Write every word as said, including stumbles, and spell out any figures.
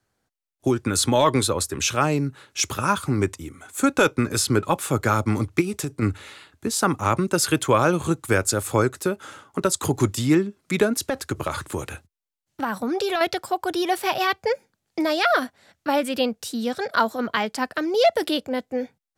holten es morgens aus dem Schrein, sprachen mit ihm, fütterten es mit Opfergaben und beteten, bis am Abend das Ritual rückwärts erfolgte und das Krokodil wieder ins Bett gebracht wurde. Warum die Leute Krokodile verehrten? Naja, weil sie den Tieren auch im Alltag am Nil begegneten.